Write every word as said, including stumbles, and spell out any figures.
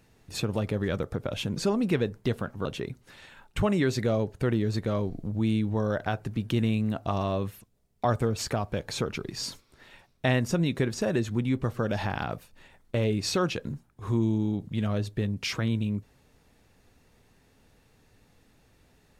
sort of like every other profession. So let me give a different analogy. twenty years ago, thirty years ago, we were at the beginning of arthroscopic surgeries. And something you could have said is, would you prefer to have a surgeon who, you know, has been training